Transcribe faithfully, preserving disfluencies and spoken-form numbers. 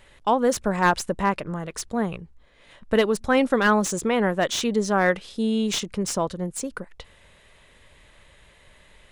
All this perhaps the packet might explain, but it was plain from Alice's manner that she desired he should consult it in secret.